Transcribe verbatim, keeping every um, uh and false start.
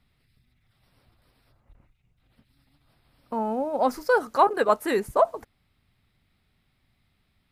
어, 어, 숙소에 가까운데 맛집 있어?